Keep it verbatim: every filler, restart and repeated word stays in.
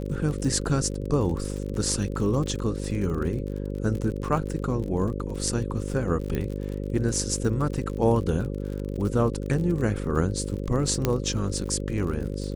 We have discussed both the psychological theory and the practical work of psychotherapy in a systematic order without any reference to personal chance experience.